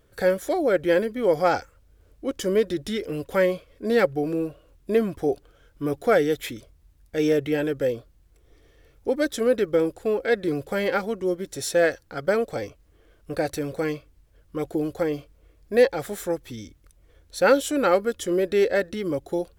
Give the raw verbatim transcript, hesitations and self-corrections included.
Kanfo wɔ aduane bi wɔ hɔ a wotumi didi nkwan ne abomu ne mpo mako a yɛtwi. Ɛyɛ aduane bɛn? Wobɛtumi de banku adi nkwan ahodoɔ bi te sɛ abɛnkwan, nkatenkwan, mako nkwan ne afoforo pii. Saa nso na wobɛtumi de adi mako